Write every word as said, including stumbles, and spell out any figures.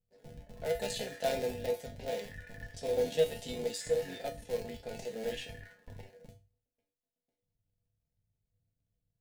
Our question of time and length of play, so longevity may still be up for reconsideration.